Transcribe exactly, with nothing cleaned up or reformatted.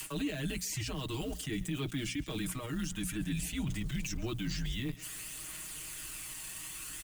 Parler à Alexis Gendron, qui a été repêché par les Flyers de Philadelphie au début du mois de juillet.